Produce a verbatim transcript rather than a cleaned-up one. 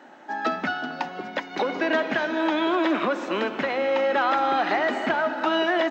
कुदरतन हुस्न तेरा है सब